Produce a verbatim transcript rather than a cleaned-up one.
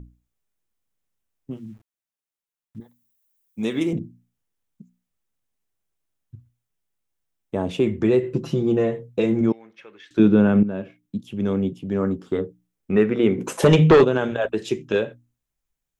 Hı. Ne bileyim. Yani şey Brad Pitt'in yine en yoğun çalıştığı dönemler iki bin on-iki bin on iki. Ne bileyim Titanic de o dönemlerde çıktı.